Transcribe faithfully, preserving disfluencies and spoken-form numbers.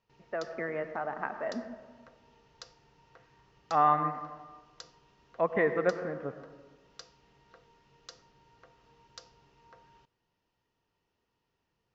So curious how that happened. Um, okay, so that's an interesting.